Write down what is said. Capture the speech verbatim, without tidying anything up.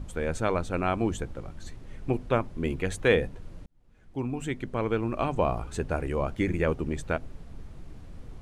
ja salasanaa muistettavaksi. Mutta minkäs teet? Kun musiikkipalvelun avaa, se tarjoaa kirjautumista